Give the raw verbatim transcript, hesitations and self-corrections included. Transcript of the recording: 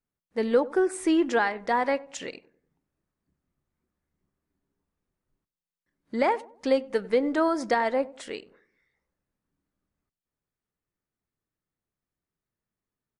the local C drive directory. Left-click the Windows directory.